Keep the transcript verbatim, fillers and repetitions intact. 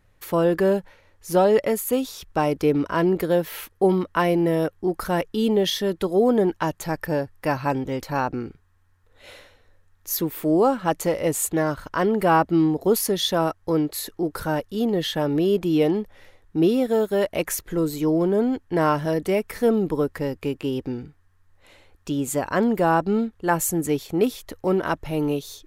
Folge soll es sich bei dem Angriff um eine ukrainische Drohnenattacke gehandelt haben. Zuvor hatte es nach Angaben russischer und ukrainischer Medien mehrere Explosionen nahe der Krimbrücke gegeben. Diese Angaben lassen sich nicht unabhängig